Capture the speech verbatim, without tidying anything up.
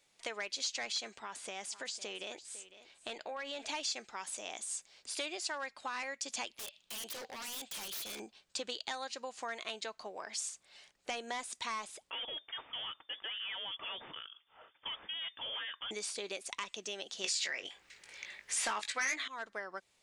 the registration process for students, and orientation process. Students are required to take the Angel orientation to be eligible for an Angel course. They must pass the student's academic history. Software and hardware